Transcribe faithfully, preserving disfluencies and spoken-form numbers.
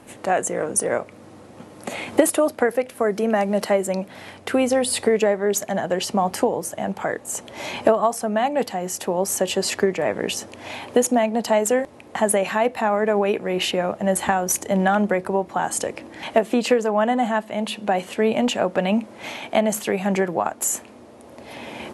dot zero zero. This tool is perfect for demagnetizing tweezers, screwdrivers, and other small tools and parts. It will also magnetize tools such as screwdrivers. This magnetizer has a high power to weight ratio and is housed in non-breakable plastic. It features a one and a half inch by three inch opening and is three hundred watts.